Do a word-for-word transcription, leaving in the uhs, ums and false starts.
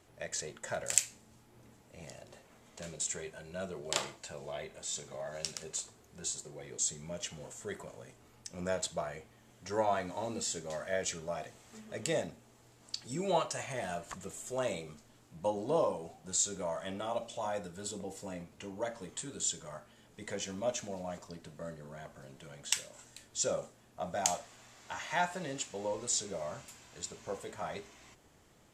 X eight cutter and demonstrate another way to light a cigar, and it's this is the way you'll see much more frequently, and that's by drawing on the cigar as you're lighting. Mm-hmm. Again, you want to have the flame below the cigar and not apply the visible flame directly to the cigar, because you're much more likely to burn your wrapper in doing so. So about a half an inch below the cigar is the perfect height.